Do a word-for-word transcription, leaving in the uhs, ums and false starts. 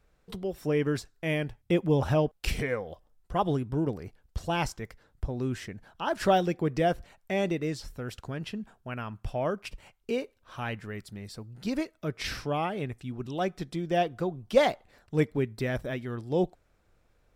multiple flavors, and it will help kill, probably brutally, plastic pollution. I've tried Liquid Death, and it is thirst quenching. When I'm parched, it hydrates me. So give it a try, and if you would like to do that, go get Liquid Death at your local